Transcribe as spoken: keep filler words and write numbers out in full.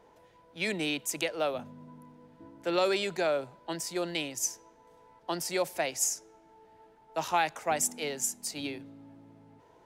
you need to get lower. The lower you go onto your knees, onto your face, the higher Christ is to you.